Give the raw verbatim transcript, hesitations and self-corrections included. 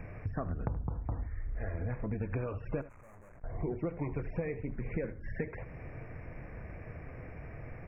Sutherland. Uh, that will be the girl's step. He was written to say he'd be here at six.